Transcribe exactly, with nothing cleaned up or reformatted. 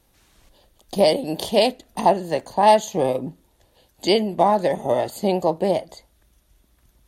Getting kicked out of the classroom didn't bother her a single bit.